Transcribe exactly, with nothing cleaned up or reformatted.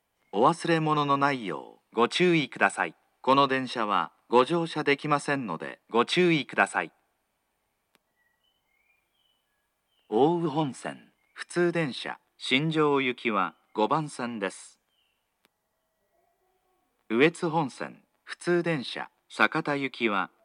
お忘れ物のないようご注意ください。この電車はご乗車できませんのでご注意ください。奥羽本線普通電車新庄行きはごばん線です。羽越本線普通電車酒田行きは